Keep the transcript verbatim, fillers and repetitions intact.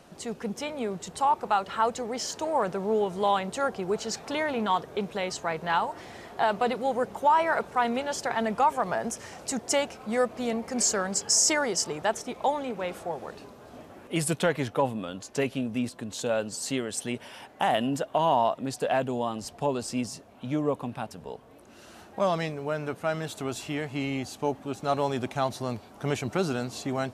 to continue to talk about how to restore the rule of law in Turkey, which is clearly not in place right now. Uh, but it will require a prime minister and a government to take European concerns seriously. That's the only way forward. Is the Turkish government taking these concerns seriously, and are Mister Erdogan's policies Euro-compatible? Well, I mean, when the Prime Minister was here, he spoke with not only the Council and Commission presidents, he went